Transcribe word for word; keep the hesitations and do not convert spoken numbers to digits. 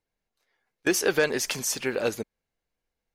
This event is considered as the